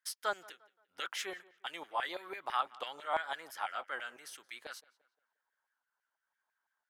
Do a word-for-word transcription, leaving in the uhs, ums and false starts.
स्तंत दक्षिण आनी वायव्य भाग दोंगराळ आनी झाडां पेडांनी सुपीक आसा.